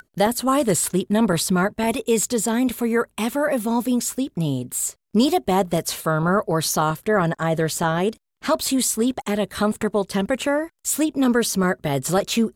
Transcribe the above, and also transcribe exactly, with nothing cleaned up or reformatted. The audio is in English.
That's why the Sleep Number Smart Bed is designed for your ever-evolving sleep needs. Need a bed that's firmer or softer on either side? Helps you sleep at a comfortable temperature? Sleep Number Smart Beds let you